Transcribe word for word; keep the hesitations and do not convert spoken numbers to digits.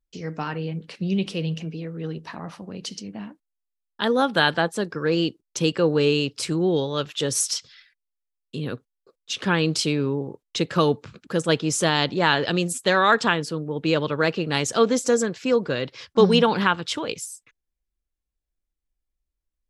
to your body, and communicating can be a really powerful way to do that. I love that. That's a great takeaway tool of just, you know, trying to, to cope. Because like you said, yeah, I mean, there are times when we'll be able to recognize, oh, this doesn't feel good, but mm-hmm. we don't have a choice.